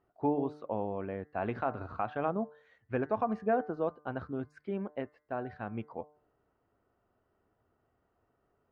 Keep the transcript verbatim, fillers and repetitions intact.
לקורס או לתהליך ההדרכה שלנו, ולתוך המסגרת הזאת אנחנו יוצקים את תהליך המיקרו.